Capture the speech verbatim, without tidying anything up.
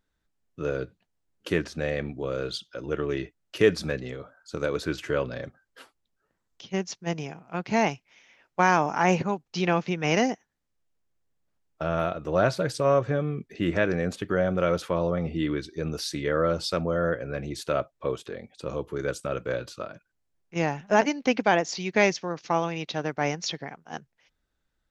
the kid's name was literally Kids Menu. So that was his trail name. Kids Menu. Okay. Wow. I hope, do you know if he made it? Uh, the last I saw of him, he had an Instagram that I was following. He was in the Sierra somewhere, and then he stopped posting. So hopefully that's not a bad sign. Yeah, I didn't think about it. So you guys were following each other by Instagram then?